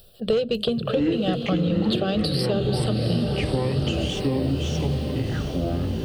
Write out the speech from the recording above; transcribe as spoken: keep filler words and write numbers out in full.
They begin creeping up on you, trying to sell you something. Trying to sell you something.